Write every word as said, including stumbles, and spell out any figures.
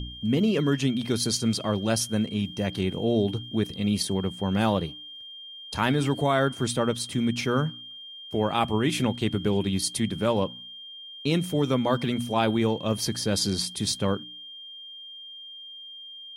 Many emerging ecosystems are less than a decade old with any sort of formality. Time is required for startups to mature, for operational capabilities to develop, and for the marketing flywheel of successes to start.